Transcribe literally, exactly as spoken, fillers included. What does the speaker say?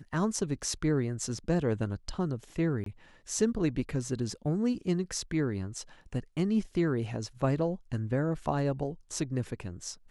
An ounce of experience is better than a ton of theory, simply because it is only in experience that any theory has vital and verifiable significance.